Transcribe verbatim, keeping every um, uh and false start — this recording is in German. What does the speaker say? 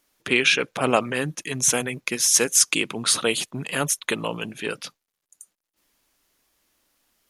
Das Europäische Parlament in seinen Gesetzgebungsrechten ernst genommen wird.